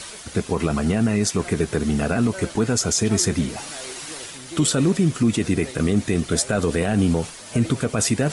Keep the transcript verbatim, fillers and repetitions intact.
De por la mañana es lo que determinará lo que puedas hacer ese día. Tu salud influye directamente en tu estado de ánimo, en tu capacidad